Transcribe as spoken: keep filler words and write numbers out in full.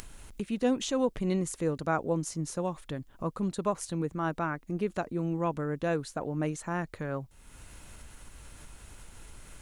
If you don't show up in Innisfield about once in so often, I'll come to Boston with my bag and give that young robber a dose that will make his hair curl.